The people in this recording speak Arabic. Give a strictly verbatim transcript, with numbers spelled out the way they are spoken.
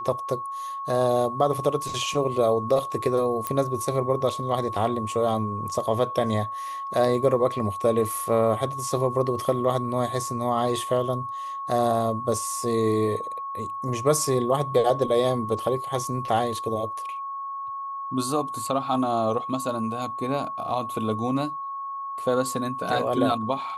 طاقتك. آه بعد فترات الشغل او الضغط كده، وفي ناس بتسافر برضه عشان الواحد يتعلم شوية عن ثقافات تانية، آه يجرب اكل مختلف. آه حتة السفر برضه بتخلي الواحد ان هو يحس ان هو عايش فعلا. آه بس آه مش بس الواحد بيعدي الايام، بتخليك حاسس ان انت عايش كده اكتر. بالظبط. صراحة انا اروح مثلا دهب كده، اقعد في اللاجونة، كفاية بس ان انت قاعد كده على ولا البحر.